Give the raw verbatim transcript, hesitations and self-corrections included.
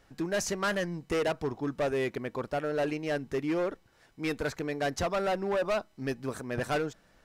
de una semana entera por culpa de que me cortaron la línea anterior, mientras que me enganchaban la nueva, me, me dejaron...